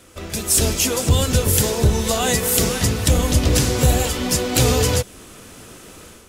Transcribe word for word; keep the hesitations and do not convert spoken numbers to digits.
It's such a wonderful life.